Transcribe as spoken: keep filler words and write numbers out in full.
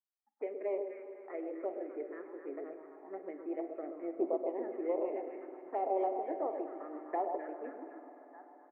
Siempre ahí es cuando empiezan a surgir las, las mentiras, con- en situaciones así de rela- o sea, relación de todo tipo, amistad, como dijiste,